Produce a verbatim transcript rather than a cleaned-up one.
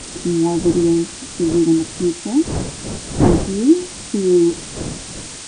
More videos to you in the future. Thank you to